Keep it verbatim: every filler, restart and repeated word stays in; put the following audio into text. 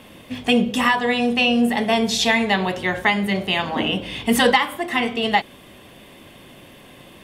than gathering things and then sharing them with your friends and family. And so that's the kind of theme that